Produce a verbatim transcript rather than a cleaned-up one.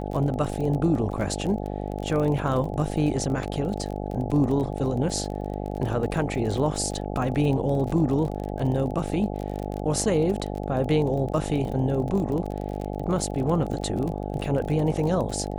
on the Buffy and Boodle question, showing how Buffy is immaculate and Boodle villainous, and how the country is lost by being all Boodle and no Buffy, or saved by being all Buffy and no Boodle, it must be one of the two and cannot be anything else.